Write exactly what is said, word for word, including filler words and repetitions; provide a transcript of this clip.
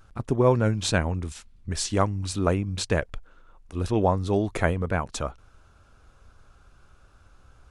At the well-known sound of Miss Young's lame step, the little ones all came about her.